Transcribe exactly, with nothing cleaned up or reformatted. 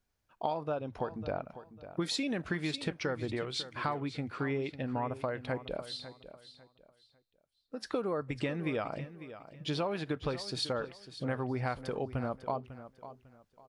All of that important data. We've seen in previous TipJar videos how we can create and modify type defs. Let's go to our Begin V I, which is always a good place to start whenever we have to open up